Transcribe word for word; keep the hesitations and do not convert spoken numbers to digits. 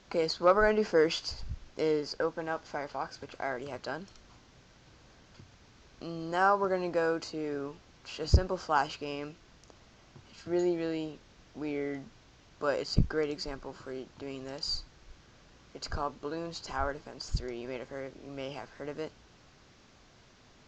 Okay, so what we're going to do first is open up Firefox, which I already have done. Now we're going to go to a simple Flash game. It's really, really weird, but it's a great example for doing this. It's called Bloons Tower Defense three. You may have heard, you may have heard of it.